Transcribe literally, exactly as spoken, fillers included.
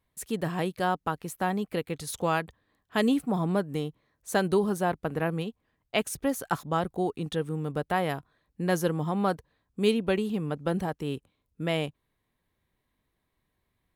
اس کی دہائی کا پاکستانی کرکٹ اسکواڈ حنیف محمد نے سنہ دو ہزار پندرہ میں ایکسپریس اخبار کو انٹرویو میں بتایا نذر محمد میری بڑی ہمت بندھا تھے، میں